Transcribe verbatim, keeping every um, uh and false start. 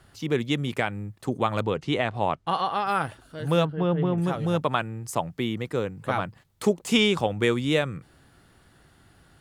ที่เบลเยียมมีการถูกวางระเบิดที่แอร์พอร์ตอ๋อๆๆเมื่อเมื่อเมื่อเมื่อประมาณสองปีไม่เกินประมาณทุกที่ของเบลเยียม